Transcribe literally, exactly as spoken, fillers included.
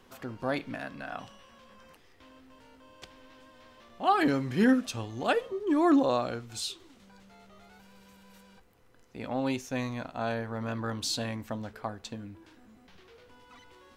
After Brightman now. I am here to lighten your lives. The only thing I remember him saying from the cartoon.